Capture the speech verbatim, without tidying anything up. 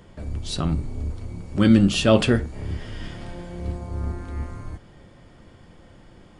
some women's shelter.